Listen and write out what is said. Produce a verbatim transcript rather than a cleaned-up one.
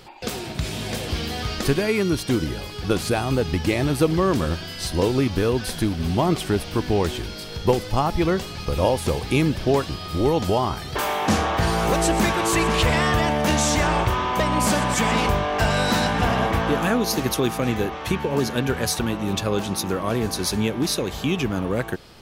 Today in the studio, the sound that began as a murmur slowly builds to monstrous proportions, both popular but also important worldwide. What's the frequency? Can at the shopping subtrain? Yeah, I always think it's really funny that people always underestimate the intelligence of their audiences, and yet we sell a huge amount of records.